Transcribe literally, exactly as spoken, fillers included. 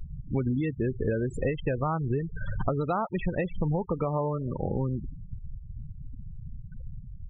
modelliert ist, ey, das ist echt der Wahnsinn. Also da hat mich schon echt vom Hocker gehauen und